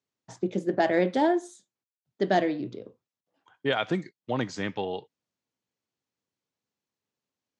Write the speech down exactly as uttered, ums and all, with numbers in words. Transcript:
because the better it does, the better you do. Yeah, I think one example